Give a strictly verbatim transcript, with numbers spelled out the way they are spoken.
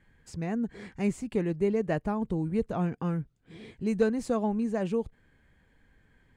semaines, ainsi que le délai d'attente au huit un un. Les données seront mises à jour